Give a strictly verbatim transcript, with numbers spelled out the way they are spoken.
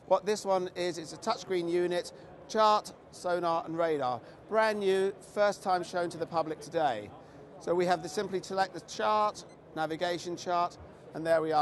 What this one is, it's a touchscreen unit, chart, sonar and radar. Brand new, first time shown to the public today. So we have the simply select the chart, navigation chart, and there we are.